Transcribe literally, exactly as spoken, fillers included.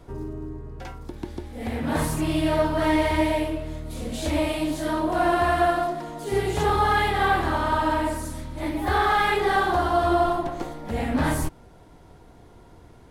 There must be a way to change the world, to join our hearts and find the hope. There must